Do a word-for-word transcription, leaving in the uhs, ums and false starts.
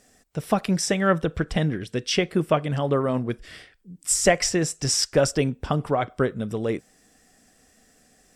The fucking singer of the Pretenders. The chick who fucking held her own with sexist, disgusting punk rock Britain of the late